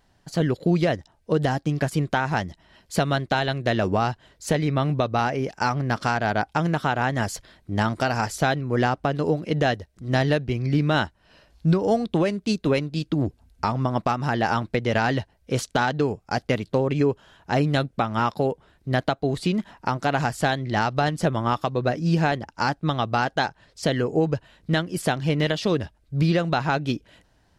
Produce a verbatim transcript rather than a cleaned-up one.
kasalukuyan o dating kasintahan, samantalang dalawa sa limang babae ang, nakarara, ang nakaranas ng karahasan mula pa noong edad na labing lima. Noong twenty twenty-two, ang mga pamahalaang federal, estado at teritoryo ay nagpangako na tapusin ang karahasan laban sa mga kababaihan at mga bata sa loob ng isang henerasyon bilang bahagi